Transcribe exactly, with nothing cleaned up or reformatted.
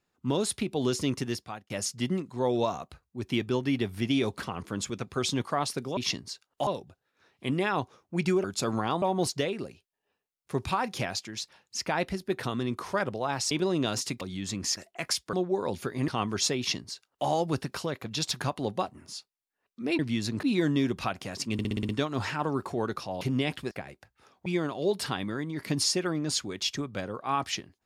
Most people listening to this podcast didn't grow up with the ability to video conference with a person across the globe. And now we do it around almost daily. For podcasters, Skype has become an incredible asset, enabling us to using expert in the world for in conversations, all with the click of just a couple of buttons. Maybe interviews and you're new to podcasting and don't know how to record a call, connect with Skype. Or you're an old timer and you're considering a switch to a better option.